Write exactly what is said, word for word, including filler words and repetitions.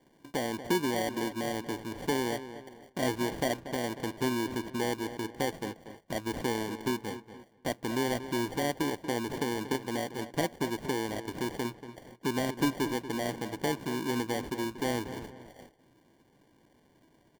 saying to the admitted managers in Syria as the Assad plan continues its murderous repression of the Syrian people. Doctor Mir Abdul-Zafi, a former Syrian diplomat in touch with the Syrian opposition, who now teaches at the National Defense University, joins us.